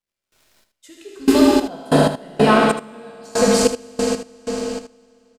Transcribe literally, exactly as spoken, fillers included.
Çünkü kapalı bir